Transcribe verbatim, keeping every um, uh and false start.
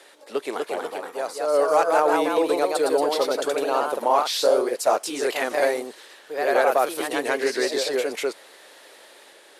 Looking like, looking like, like yeah. So yeah, right, right now we're building up to a launch on the twenty-ninth of March, so it's our teaser campaign. We've had about fifteen hundred registered interest.